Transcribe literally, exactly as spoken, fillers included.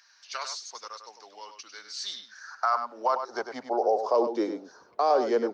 just for the rest of the world to then see um, what the people of Gauteng are here